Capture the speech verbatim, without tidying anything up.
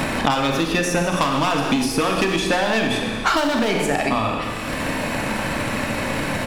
البته که سن خانم‌ها از بیست سال که بیشتر نمیشه. حالا بگذاریم.